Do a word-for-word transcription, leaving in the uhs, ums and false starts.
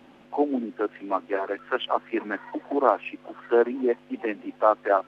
comunității maghiare să-și afirme cu curaj și cu tărie identitatea